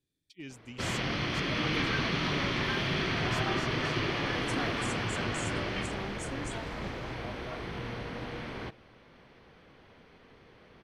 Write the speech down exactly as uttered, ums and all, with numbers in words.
is the size of